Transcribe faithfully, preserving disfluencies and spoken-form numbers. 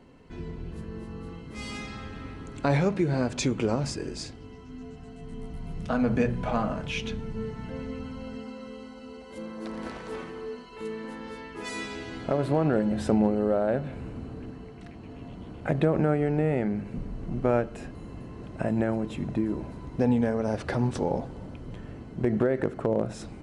I hope you have two glasses. I'm a bit parched. I was wondering if someone would arrive. I don't know your name, but I know what you do. Then you know what I've come for. Big break, of course.